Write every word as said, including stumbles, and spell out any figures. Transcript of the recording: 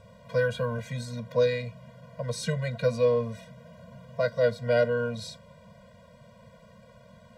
players who refuses to play. I'm assuming because of Black Lives Matters